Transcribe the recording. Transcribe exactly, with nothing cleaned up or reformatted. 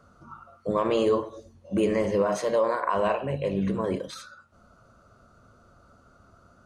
Un amigo viene desde Barcelona a darle el último adiós.